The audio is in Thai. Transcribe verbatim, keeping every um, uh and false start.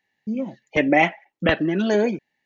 เนี่ยเห็นไหมแบบนั้นเลย